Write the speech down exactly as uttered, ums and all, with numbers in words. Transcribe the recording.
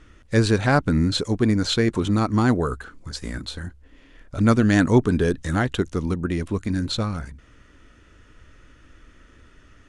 "As it happens, opening the safe was not my work," was the answer. "Another man opened it, and I took the liberty of looking inside."